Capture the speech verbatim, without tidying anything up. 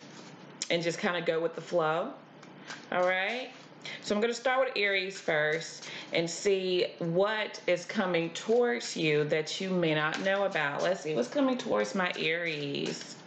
and just kind of go with the flow. All right. So I'm going to start with Aries first and see what is coming towards you that you may not know about. Let's see what's coming towards my Aries.